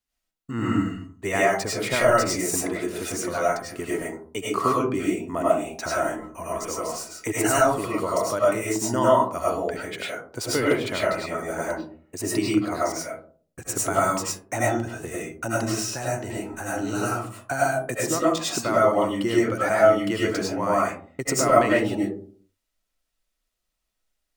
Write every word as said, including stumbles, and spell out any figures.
Hmm. The act of charity is simply the physical act of giving. It could be money, time, or resources. It's helpful, of course, but it's not the whole picture. The spirit of charity, on the other hand, is a deeper concept. It's about empathy, understanding, and love. Uh, it's, it's not just about what you give, but how you give it and why. It's, it's about making it